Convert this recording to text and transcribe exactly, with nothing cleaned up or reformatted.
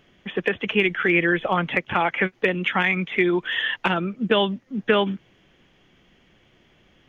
sophisticated creators on TikTok have been trying to um, build build